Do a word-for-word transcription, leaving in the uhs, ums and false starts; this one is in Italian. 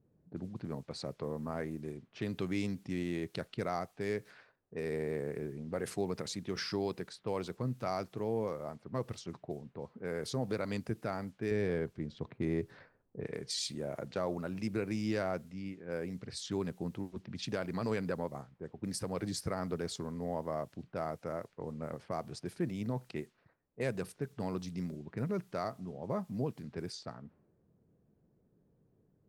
debutto, abbiamo passato ormai le centoventi chiacchierate eh, in varie forme tra siti show, tech stories e quant'altro, anzi ormai ho perso il conto, eh, sono veramente tante, penso che eh, ci sia già una libreria di eh, impressioni e contenuti micidiali, ma noi andiamo avanti, ecco, quindi stiamo registrando adesso una nuova puntata con Fabio Stefanino, che è Head of Technology di Move, che in realtà nuova, molto interessante,